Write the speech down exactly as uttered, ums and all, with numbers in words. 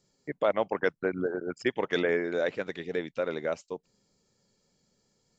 Sí, pa, ¿no? Porque te- le- sí, porque le- hay gente que quiere evitar el gasto.